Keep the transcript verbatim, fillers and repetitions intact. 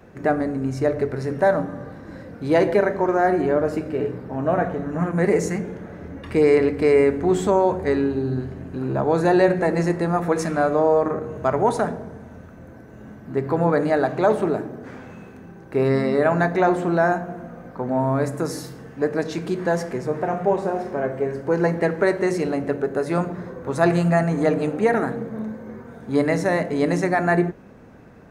dictamen inicial que presentaron. Y hay que recordar, y ahora sí que honor a quien honor merece, que el que puso el, la voz de alerta en ese tema fue el senador Barbosa, de cómo venía la cláusula, que era una cláusula como estas letras chiquitas que son tramposas para que después la interpretes y en la interpretación pues alguien gane y alguien pierda. Y en ese, y en ese ganar y